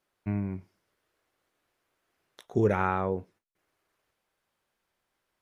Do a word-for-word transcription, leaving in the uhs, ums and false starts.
Hum, curau.